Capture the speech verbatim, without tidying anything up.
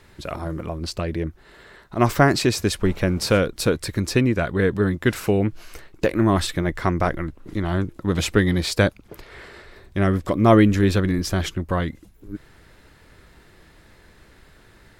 It's at home at London Stadium. And I fancy us this weekend to, to, to continue that. We're we're in good form. Declan Rice is going to come back, you know, with a spring in his step. You know, we've got no injuries over the international break.